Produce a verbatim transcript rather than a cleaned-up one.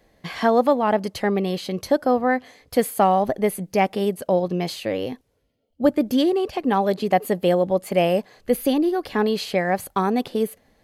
A hell of a lot of determination took over to solve this decades-old mystery. With the D N A technology that's available today, the San Diego County sheriffs on the case